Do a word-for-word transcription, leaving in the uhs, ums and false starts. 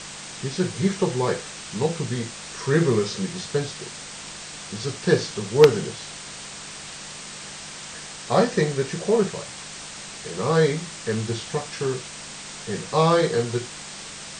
It's a gift of life, not to be frivolously dispensed with. It's a test of worthiness. I think that you qualify, and I am the structure, and I am the